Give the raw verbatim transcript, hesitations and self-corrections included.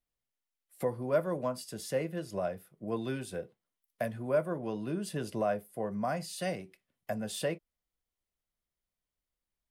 For whoever wants to save his life will lose it, and whoever will lose his life for my sake and the sake